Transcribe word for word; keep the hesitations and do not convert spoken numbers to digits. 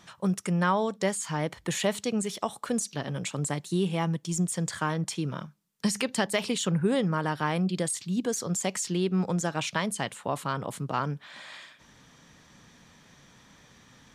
Und genau deshalb beschäftigen sich auch KünstlerInnen schon seit jeher mit diesem zentralen Thema. Es gibt tatsächlich schon Höhlenmalereien, die das Liebes- und Sexleben unserer Steinzeitvorfahren offenbaren.